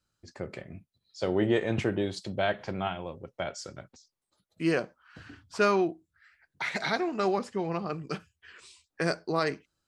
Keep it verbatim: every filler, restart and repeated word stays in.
he's cooking. So we get introduced back to Nyla with that sentence. Yeah. So I don't know what's going on. Like,